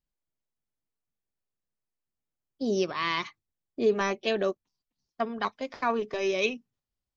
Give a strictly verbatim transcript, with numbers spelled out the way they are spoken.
Cái gì bà? Gì mà kêu được? Xong đọc cái câu gì kỳ vậy?